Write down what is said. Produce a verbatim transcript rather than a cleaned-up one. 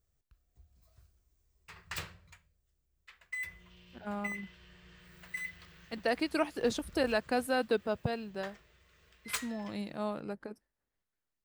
اه، انت اكيد رحت شفت لا كازا دو بابيل ده. اسمه ايه؟ اه لا كازا.